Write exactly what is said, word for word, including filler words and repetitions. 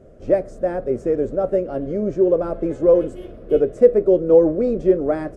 Jekstad. They say there's nothing unusual about these rodents. They're the typical Norwegian rat.